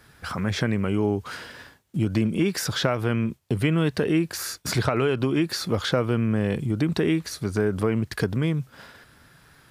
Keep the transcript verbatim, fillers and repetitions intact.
חמש שנים היו יודעים X, עכשיו הם הבינו את ה-X, סליחה, לא ידעו X, ועכשיו הם יודעים את ה-X, וזה דברים מתקדמים.